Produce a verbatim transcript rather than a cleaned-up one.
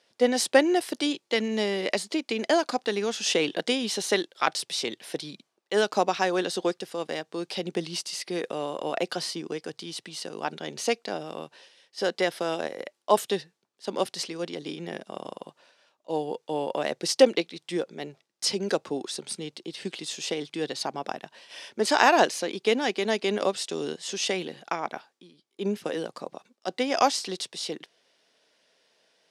Den er spændende, fordi den, øh, altså det, det er en edderkop, der lever socialt, og det er i sig selv ret specielt, fordi edderkopper har jo ellers et rygte for at være både kannibalistiske og, og aggressive, ikke? Og de spiser jo andre insekter, og så derfor øh, ofte, som oftest lever de alene, og, og, og, og er bestemt ikke et dyr, man tænker på som sådan et, et hyggeligt socialt dyr, der samarbejder. Men så er der altså igen og igen og igen opstået sociale arter i, inden for edderkopper, og det er også lidt specielt.